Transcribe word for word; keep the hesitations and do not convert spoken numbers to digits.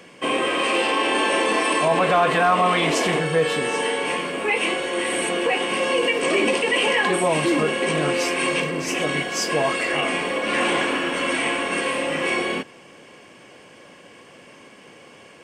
Oh my god, get out of my way, you stupid bitches. Quick! Quick! He's gonna hit us! It won't, but, you know, just, just let me just walk.